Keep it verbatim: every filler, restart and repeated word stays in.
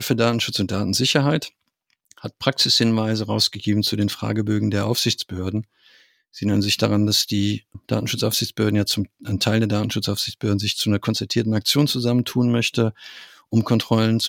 für Datenschutz und Datensicherheit hat Praxishinweise rausgegeben zu den Fragebögen der Aufsichtsbehörden. Sie erinnern sich daran, dass die Datenschutzaufsichtsbehörden ja zum, ein Teil der Datenschutzaufsichtsbehörden sich zu einer konzertierten Aktion zusammentun möchte, um Kontrollen